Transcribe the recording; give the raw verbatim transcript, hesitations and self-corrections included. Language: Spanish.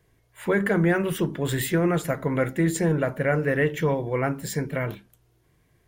Fue cambiando su posición hasta convertirse en lateral derecho o volante central.